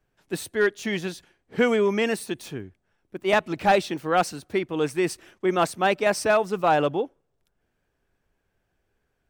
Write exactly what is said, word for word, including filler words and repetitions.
The Spirit chooses who we will minister to. But the application for us as people is this: we must make ourselves available